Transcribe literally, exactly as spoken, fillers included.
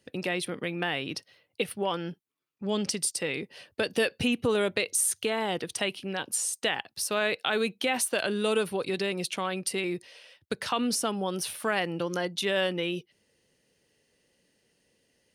engagement ring made if one wanted to, but that people are a bit scared of taking that step. So I, I would guess that a lot of what you're doing is trying to become someone's friend on their journey